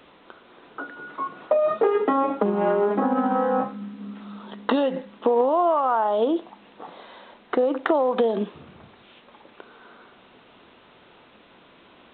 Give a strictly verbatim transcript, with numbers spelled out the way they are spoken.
Good boy. Good Golden.